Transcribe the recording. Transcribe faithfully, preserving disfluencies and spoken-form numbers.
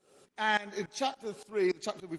And in chapter three, the chapter we've